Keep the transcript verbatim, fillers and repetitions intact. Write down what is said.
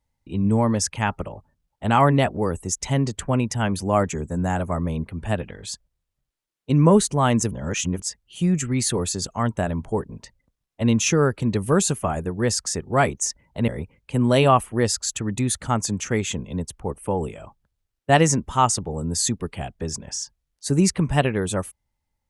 enormous capital, and our net worth is ten to twenty times larger than that of our main competitors. In most lines of insurance, huge resources aren't that important. An insurer can diversify the risks it writes and can lay off risks to reduce concentration in its portfolio. That isn't possible in the supercat business. So these competitors are